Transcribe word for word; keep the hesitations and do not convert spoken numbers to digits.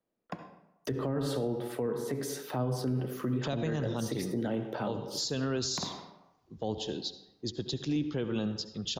The car sold for six thousand three hundred sixty-nine pounds. Trapping and hunting of cinereous vultures is particularly prevalent in China.